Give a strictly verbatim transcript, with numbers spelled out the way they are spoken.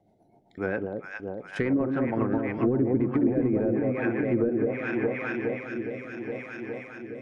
இவர் ஸ்ரீனிவாசன் மகனை ஓடி பிடித்து விளையாடுகிறார். இவர்